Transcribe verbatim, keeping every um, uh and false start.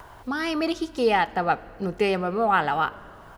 ไม่ไม่ได้ขี้เกียจแต่แบบหนูเตรียมไว้เมื่อวานแล้วอะ